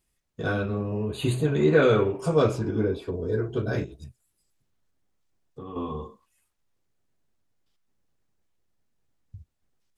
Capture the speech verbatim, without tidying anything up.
あの、システムエラーをカバーするぐらいしかもうやることないよね。うん。